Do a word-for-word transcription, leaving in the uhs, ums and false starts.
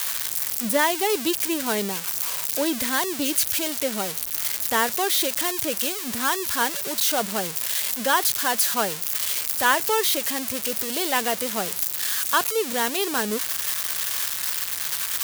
জায়গায় বিক্রি হয় না, ওই ধান বীজ ফেলতে হয়, তারপর সেখান থেকে ধান ফান উৎসব হয়, গাছ ফাছ হয়, তারপর সেখান থেকে তুলে লাগাতে হয়। আপনি গ্রামের মানুষ।